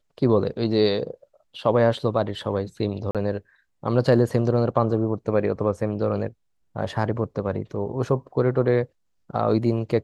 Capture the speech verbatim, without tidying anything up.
কি বলে ওই যে সবাই আসলো, বাড়ির সবাই সেম ধরনের, আমরা চাইলে সেম ধরনের পাঞ্জাবি পরতে পারি অথবা সেম ধরনের আহ, শাড়ি পরতে পারি। তো ওসব করে টোরে আহ, ওই দিন কেক